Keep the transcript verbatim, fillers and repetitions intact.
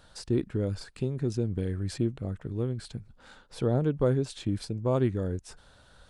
state dress, King Kazembe received Doctor Livingstone, surrounded by his chiefs and bodyguards.